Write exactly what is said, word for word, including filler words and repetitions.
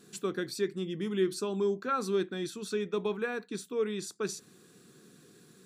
что, как все книги Библии, псалмы указывают на Иисуса и добавляют к истории спасения.